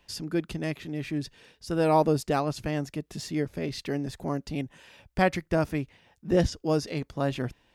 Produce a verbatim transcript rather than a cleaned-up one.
some good connection issues so that all those Dallas fans get to see your face during this quarantine. Patrick Duffy, this was a pleasure.